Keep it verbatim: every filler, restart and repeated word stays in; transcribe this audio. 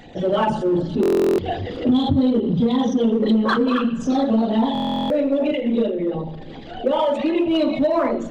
The last verse too. And I'll play the jazz note in the lead. Sorry about that. We'll get it together, y'all. Y'all, it's good to be in Florence.